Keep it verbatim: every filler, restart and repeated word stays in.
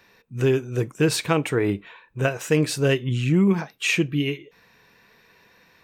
the, the this country that thinks that you should be